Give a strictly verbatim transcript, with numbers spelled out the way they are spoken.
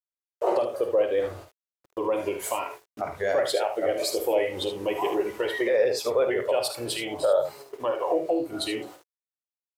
dunk the bread in the rendered fat, okay. press it up against the flames and make it really crispy. Yeah, it's what we've just consumed, uh, well, all, all consumed,